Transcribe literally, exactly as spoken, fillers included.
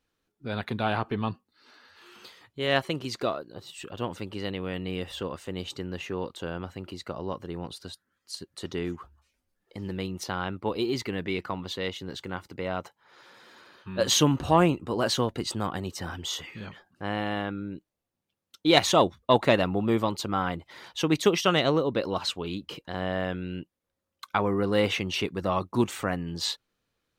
then I can die a happy man. Yeah, I think he's got. I don't think he's anywhere near sort of finished in the short term. I think he's got a lot that he wants to to do in the meantime. But it is going to be a conversation that's going to have to be had hmm. at some point. But let's hope it's not anytime soon. Yeah. Um. Yeah. So okay, then we'll move on to mine. So we touched on it a little bit last week. Um, our relationship with our good friends